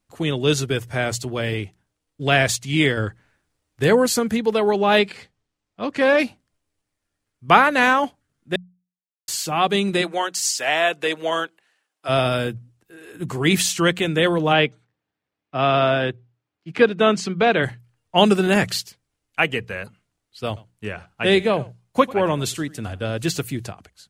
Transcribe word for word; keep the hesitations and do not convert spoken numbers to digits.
Queen Elizabeth passed away last year, there were some people that were like, okay, bye now. They weren't sobbing. They weren't sad. They weren't uh, grief-stricken. They were like, uh, you could have done some better. On to the next. I get that. So, yeah. I there you go. Quick word on the street tonight. Uh, just a few topics.